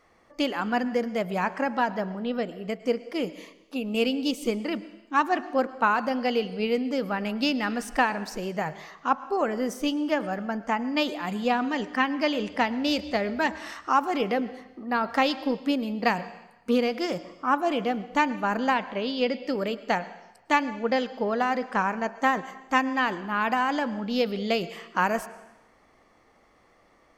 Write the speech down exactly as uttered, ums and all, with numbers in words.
அமர்ந்திருந்த வியாக்கிரபாத முனிவர் இடத்திற்கு நெருங்கி சென்று அவர் பொற்பாதங்களில் விழுந்து வணங்கி நமஸ்காரம் செய்தார். அப்பொழுது சிங்கவர்மன் தன்னை அறியாமல் கண்களில் கண்ணீர் தழும்ப அவரிடம் கைகூப்பி நின்றார். பிறகு அவரிடம் தன் வரலாற்றை எடுத்து உரைத்தார். தன் உடல் கோளாறு காரணத்தால் தன்னால் நாடாள முடியவில்லை. அரச